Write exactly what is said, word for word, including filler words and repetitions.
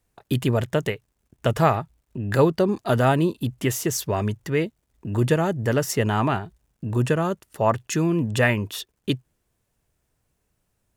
इति वर्तते, तथा गौतम् अदानी इत्यस्य स्वामित्वे गुजरात् दलस्य नाम गुजरात् फॉर्च्यून् जायण्ट्स् इति।